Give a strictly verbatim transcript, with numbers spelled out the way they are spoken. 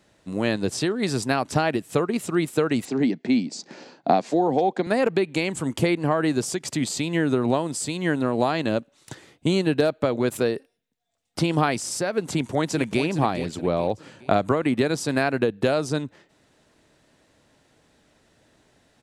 win. The series is now tied at thirty-three thirty-three apiece. Uh, for Holcomb, they had a big game from Caden Hardy, the six two senior, their lone senior in their lineup. He ended up uh, with a team-high seventeen points and a game-high as well. Uh, Brody Dennison added a dozen.